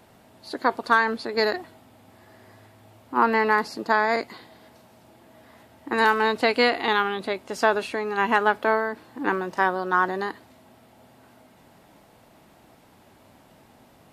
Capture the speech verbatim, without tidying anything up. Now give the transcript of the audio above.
Just a couple times to get it on there nice and tight. And then I'm going to take it and I'm going to take this other string that I had left over and I'm going to tie a little knot in it.